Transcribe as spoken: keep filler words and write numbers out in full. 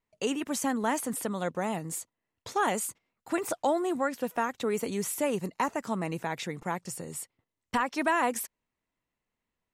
eighty percent less than similar brands. Plus, Quince only works with factories that use safe and ethical manufacturing practices. Pack your bags